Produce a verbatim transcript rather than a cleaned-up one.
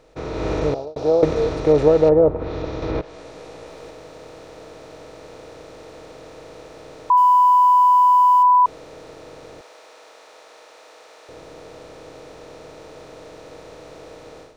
You know, go, it goes right back up.